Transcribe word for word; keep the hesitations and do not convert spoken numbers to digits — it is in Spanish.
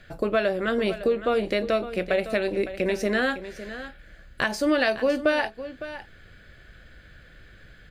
Culpa a los demás, me disculpo, intento que parezca que no hice nada, asumo la culpa